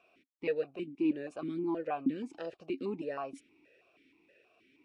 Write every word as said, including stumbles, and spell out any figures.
There were big gainers among all-rounders after the O D Is.